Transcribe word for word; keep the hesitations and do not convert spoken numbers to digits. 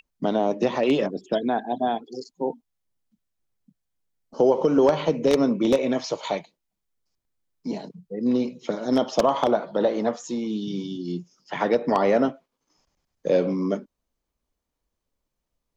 ما انا دي حقيقه، بس انا انا هو كل واحد دايما بيلاقي نفسه في حاجه، يعني فاهمني. فانا بصراحه لا بلاقي نفسي في حاجات معينه. أم،